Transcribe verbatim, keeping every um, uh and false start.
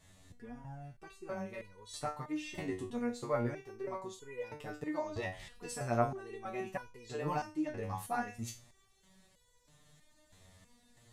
particolari carine, con st'acqua che scende e tutto il resto. Poi ovviamente andremo a costruire anche altre cose. Questa sarà una delle magari tante isole volanti che andremo a fare.